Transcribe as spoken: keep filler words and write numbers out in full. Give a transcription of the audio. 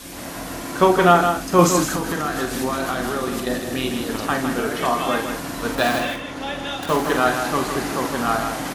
Coconut, toasted coconut is what I really get, maybe a tiny bit of chocolate, but that coconut, toasted coconut,